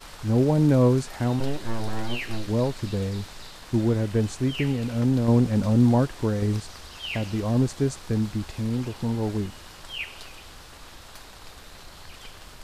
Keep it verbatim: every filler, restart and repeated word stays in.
No one knows how many are alive and well today who would have been sleeping in unknown and unmarked graves had the armistice been detained a single week.